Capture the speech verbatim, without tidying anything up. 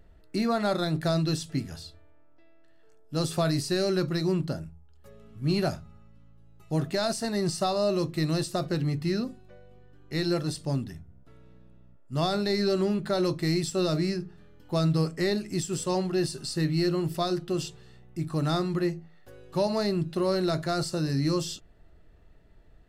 Iban arrancando espigas. Los fariseos le preguntan: mira, ¿por qué hacen en sábado lo que no está permitido? Él le responde: ¿no han leído nunca lo que hizo David cuando él y sus hombres se vieron faltos y con hambre, cómo entró en la casa de Dios